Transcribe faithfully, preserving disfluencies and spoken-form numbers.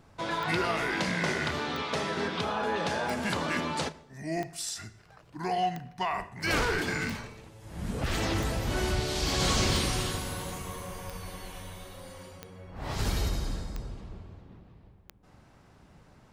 Whoops, wrong button.